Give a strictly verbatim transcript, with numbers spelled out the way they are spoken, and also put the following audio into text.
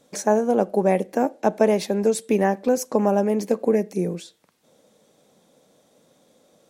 A l'alçada de la coberta apareixen dos pinacles com a elements decoratius.